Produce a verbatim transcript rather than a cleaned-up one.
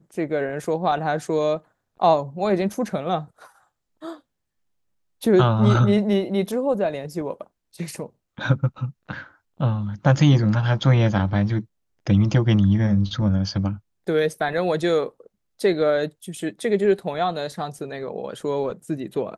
这个人说话，他说：“哦，我已经出城了，就你啊，你你你之后再联系我吧。”这种。嗯，那这一种那他作业咋办？就等于丢给你一个人做了是吧？对，反正我就这个就是这个就是同样的，上次那个我说我自己做，